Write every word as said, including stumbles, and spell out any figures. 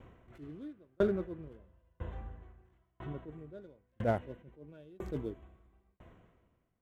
И вы дали накладную вам. Накладную дали вам? Да. У вас накладная есть с собой?